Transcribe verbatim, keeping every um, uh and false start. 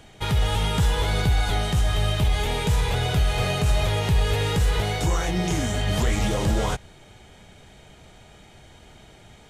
Brand new Radio One.